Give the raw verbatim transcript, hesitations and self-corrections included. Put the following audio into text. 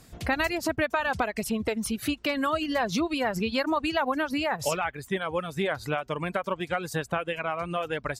Canarias se prepara para que se intensifiquen hoy las lluvias. Guillermo Vila, buenos días. Hola, Cristina, buenos días. La tormenta tropical se está degradando a depresión.